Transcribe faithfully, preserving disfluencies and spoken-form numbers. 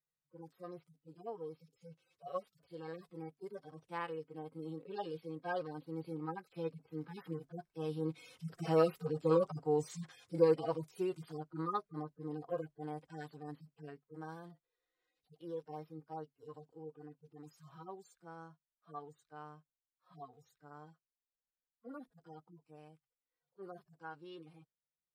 Suomessakin jouluisesti ja ostoksilla lähteneet tytöt kääriytyneet niihin ylellisiin taivaan sinisiin markkeitettiin kahvikakkeihin, jotka he ostivat jo lokakuussa, ja joita ovat siitä saakka malttamattomina odottaneet pääsevänsä käyttämään. Ja iltaisin kaikki ovat ulkona tekemässä hauskaa, hauskaa, hauskaa. Unohtakaa kokeet, unohtakaa viinehekki,